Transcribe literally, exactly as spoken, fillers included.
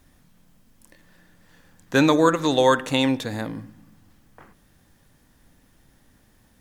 Then the word of the Lord came to him.